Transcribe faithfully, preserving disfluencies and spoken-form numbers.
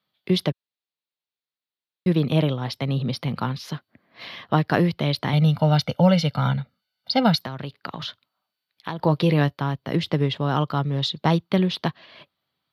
ystävä hyvin erilaisten ihmisten kanssa. Vaikka yhteistä ei niin kovasti olisikaan, se vasta on rikkaus. L K kirjoittaa, että ystävyys voi alkaa myös väittelystä,